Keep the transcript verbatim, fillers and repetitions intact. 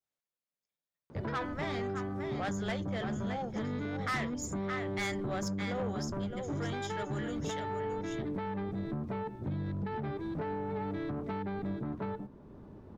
The convent was later moved to Paris and was closed in the French Revolution.